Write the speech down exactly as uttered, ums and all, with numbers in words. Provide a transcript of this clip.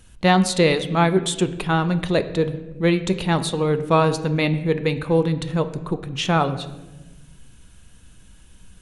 Downstairs, Margaret stood calm and collected, ready to counsel or advise the men who had been called in to help the cook and Charlotte.